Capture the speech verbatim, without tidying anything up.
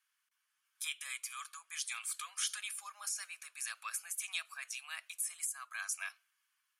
Китай твердо убежден в том, что реформа Совета Безопасности необходима и целесообразна.